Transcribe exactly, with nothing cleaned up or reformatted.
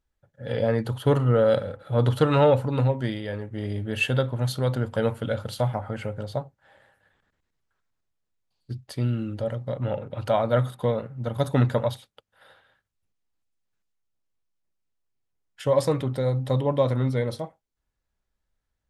يعني الدكتور آه، هو الدكتور ان هو المفروض ان هو بي يعني بي بيرشدك وفي نفس الوقت بيقيمك في الاخر، صح او حاجه شبه كده، صح؟ ستين درجه؟ ما هو انت درجاتكم درجاتكم من كام اصلا؟ مش هو اصلا انتوا بت- بتاخدوا برضه على ترمين زينا، صح؟